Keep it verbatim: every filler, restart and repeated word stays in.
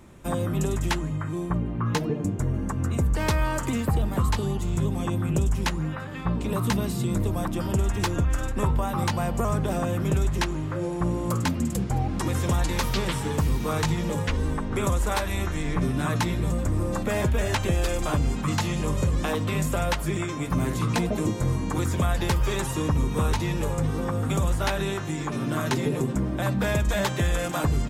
I'm in love if therapy tell my story, oh my, I'm in love kill it to the shit, oh my, I'm in love no panic, my brother, I'm in love my face, nobody know be on sorry, be Ronaldinho Pepe, man, no pigeon I didn't start with my chiquito with my face, so nobody know be on sorry, be Ronaldinho Pepe, man,